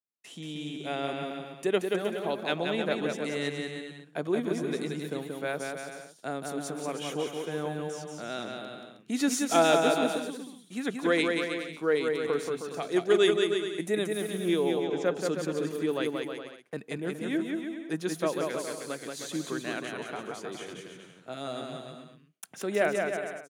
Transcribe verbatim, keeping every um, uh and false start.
he um, did a film called Emily that was in, I believe it was in the Indie Film Fest. Um, so he's done a lot of short films. Um, he's just, uh, this was, he's a great, great, great person to talk. It really, it didn't feel, this episode didn't really feel like an interview. It just felt like a, like a supernatural conversation. Um, so yeah, yeah,